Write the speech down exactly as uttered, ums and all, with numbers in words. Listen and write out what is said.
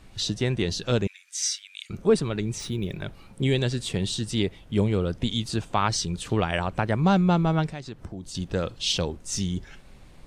时间点是二零零七年。为什么零七年呢？因为那是全世界拥有了第一支发行出来，然后大家慢慢慢慢开始普及的手机。